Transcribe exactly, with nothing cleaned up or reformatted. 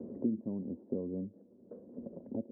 skin tone is filled in. That's